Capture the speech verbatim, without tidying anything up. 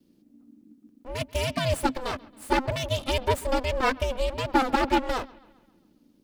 में केह् करी सकनां? सभनें गी एह् दस्सने दे मौके गी बी बलगा करनां